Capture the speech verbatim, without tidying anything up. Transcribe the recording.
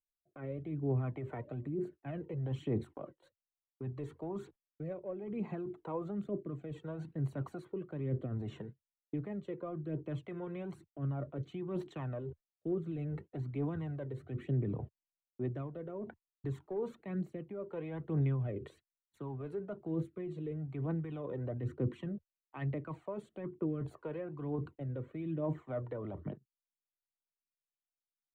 I I T Guwahati faculties, and industry experts. With this course, we have already helped thousands of professionals in successful career transition. You can check out their testimonials on our Achievers channel, whose link is given in the description below. Without a doubt, this course can set your career to new heights. So visit the course page link given below in the description and take a first step towards career growth in the field of web development.